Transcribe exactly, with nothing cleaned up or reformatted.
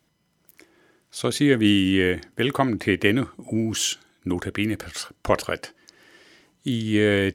Så siger vi øh, velkommen til denne uges Nota Bene-portræt. I øh,